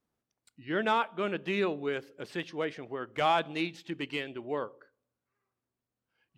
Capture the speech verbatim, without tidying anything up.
you're not going to deal with a situation where God needs to begin to work.